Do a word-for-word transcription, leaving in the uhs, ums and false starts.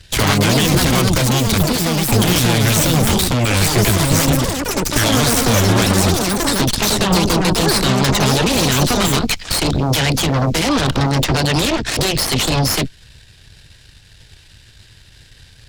Sur un deux mille qui représente deux virgule cinq pour cent de la superficie, la hausse moyenne. Le transfert des compétences en Natura deux mille, il est encore en manque. C'est une directive européenne en Natura deux mille, et c'est financé